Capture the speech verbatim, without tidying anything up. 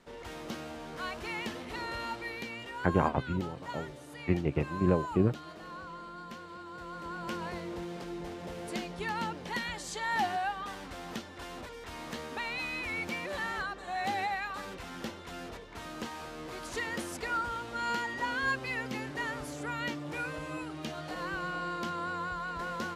حاجة عظيمة أو دنيا جميلة وكده.